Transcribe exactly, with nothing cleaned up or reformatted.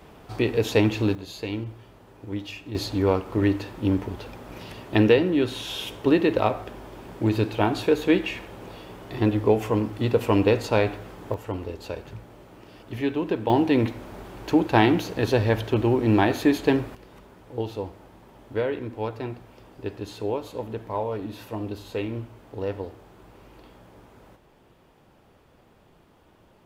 be essentially the same, which is your grid input. And then you split it up with a transfer switch, and you go from either from that side or from that side. If you do the bonding two times, as I have to do in my system, also very important that the source of the power is from the same level.